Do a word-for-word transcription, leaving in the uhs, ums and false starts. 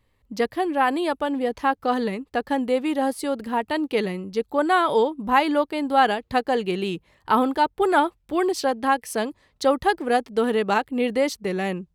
जखन रानी अपन व्यथा कहलनि तखन देवी रहस्योद्घाटन कयलनि जे कोना ओ भाइलोकनि द्वारा ठकल गेलीह आ हुनका पुनः पूर्ण श्रद्धाक सङ्ग चौठक व्रत दोहरायबाक निर्देश देलनि।